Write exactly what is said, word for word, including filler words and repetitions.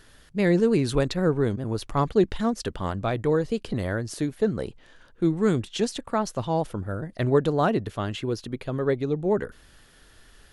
Mary Louise went to her room and was promptly pounced upon by Dorothy Kinnair and Sue Finley, who roomed just across the hall from her and were delighted to find she was to become a regular boarder.